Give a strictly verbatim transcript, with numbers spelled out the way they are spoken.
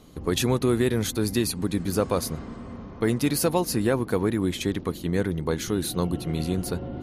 «Почему ты уверен, что здесь будет безопасно?» Поинтересовался я, выковыривая из черепа химеры небольшой сноготь мизинца